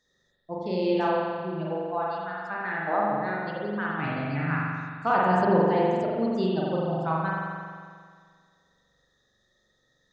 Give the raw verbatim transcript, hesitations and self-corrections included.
โอเคเราอยู่ในองค์กรนี้มาค่อนข้างนานแต่ว่าหัวหน้าคนนี้ก็เพิ่งมาใหม่อะไรเงี้ยค่ะเขาอาจจะสะดวกใจที่จะพูดจีนกับคนของเขามาก